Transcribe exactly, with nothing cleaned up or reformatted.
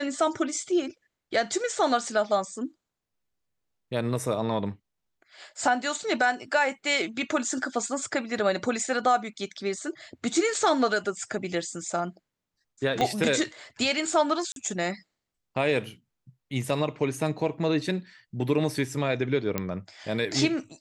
insan polis değil. Yani tüm insanlar silahlansın. Yani nasıl, anlamadım. Sen diyorsun ya, ben gayet de bir polisin kafasına sıkabilirim. Hani polislere daha büyük yetki verirsin. Bütün insanlara da sıkabilirsin sen. Ya Bu işte bütün diğer insanların suçu ne? hayır. İnsanlar polisten korkmadığı için bu durumu suistimal edebiliyor diyorum ben. Yani Kim